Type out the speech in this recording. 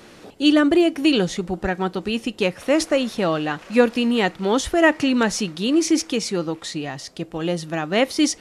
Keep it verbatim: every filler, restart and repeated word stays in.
Η λαμπρή εκδήλωση που πραγματοποιήθηκε χθες τα είχε όλα. Γιορτινή ατμόσφαιρα, κλίμα συγκίνησης και αισιοδοξίας και πολλές βραβεύσεις